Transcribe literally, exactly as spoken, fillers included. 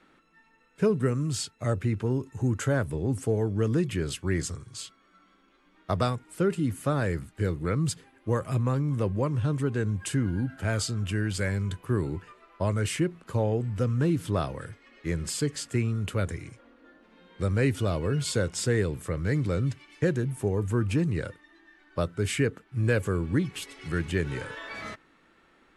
Pilgrims are people who travel for religious reasons. About thirty-five pilgrims were among the one hundred two passengers and crew on a ship called the Mayflower in sixteen twenty. The Mayflower set sail from England, headed for Virginia, but the ship never reached Virginia.